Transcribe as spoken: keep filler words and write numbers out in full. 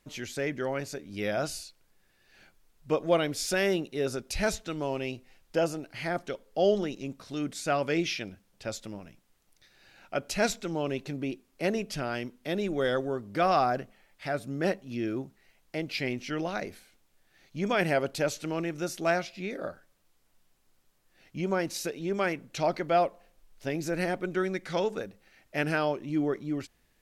once you're saved, you're always saved? Yes. But what I'm saying is a testimony doesn't have to only include salvation testimony. A testimony can be anytime, anywhere where God has met you and changed your life. You might have a testimony of this last year. You might say, you might talk about things that happened during the COVID and how you were you were